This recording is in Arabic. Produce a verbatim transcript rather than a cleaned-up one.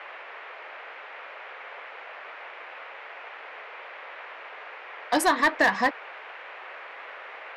اصلا حتى حتى